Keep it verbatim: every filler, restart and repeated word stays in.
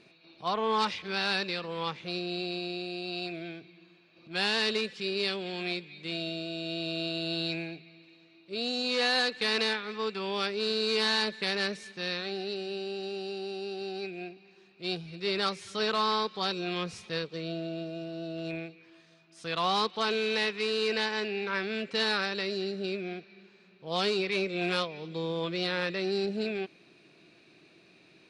الرحمن الرحيم مالك يوم الدين إياك نعبد وإياك نستعين اهدنا الصراط المستقيم صراط الذين أنعمت عليهم غير المغضوب عليهم